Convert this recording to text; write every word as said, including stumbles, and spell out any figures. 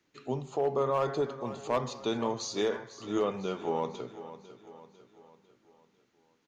unvorbereitet und fand dennoch sehr rührende Worte.